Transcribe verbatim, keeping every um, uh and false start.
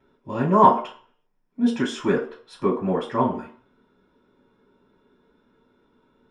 "Why not?" Mister Swift spoke more strongly.